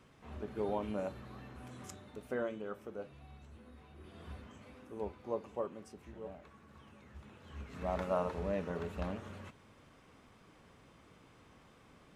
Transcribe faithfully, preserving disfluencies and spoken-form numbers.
that go on the the fairing there for the, the little glove compartments, if you will. Just routed out of the way of everything.